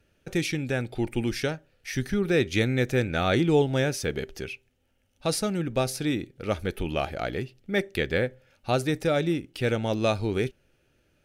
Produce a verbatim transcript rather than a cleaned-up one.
ateşinden kurtuluşa, şükür de cennete nail olmaya sebeptir. Hasanül Basri rahmetullahi aleyh, Mekke'de Hazreti Ali keremallahu ve